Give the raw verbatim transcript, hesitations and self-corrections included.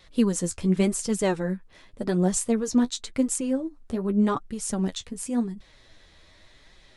He was as convinced as ever that unless there was much to conceal, there would not be so much concealment.